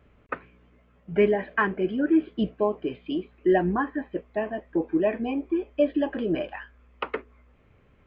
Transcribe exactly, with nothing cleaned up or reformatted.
De las anteriores hipótesis, la más aceptada popularmente es la primera.